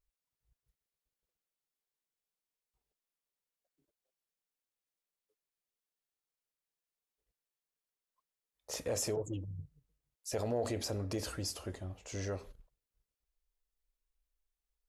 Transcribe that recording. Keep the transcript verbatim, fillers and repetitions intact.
C'est assez horrible. C'est vraiment horrible, ça nous détruit ce truc, hein, je te jure.